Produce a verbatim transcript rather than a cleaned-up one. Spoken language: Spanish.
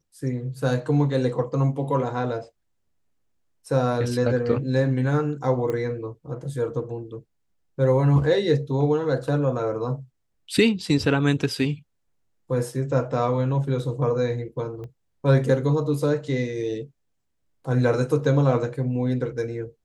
Sí, o sea, es como que le cortan un poco las alas. O sea, le, termi- Exacto. le terminan aburriendo hasta cierto punto. Pero bueno, hey, estuvo buena la charla, la verdad. Sí, sinceramente sí. Pues sí, está, estaba bueno filosofar de vez en cuando. Cualquier cosa, tú sabes que hablar de estos temas, la verdad es que es muy entretenido.